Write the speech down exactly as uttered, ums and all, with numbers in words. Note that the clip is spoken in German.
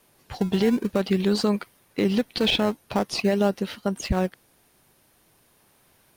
Problem über die Lösung elliptischer partieller Differentialgleichungen.